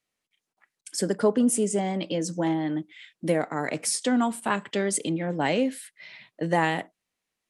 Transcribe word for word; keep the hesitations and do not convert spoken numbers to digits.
So the coping season is when there are external factors in your life that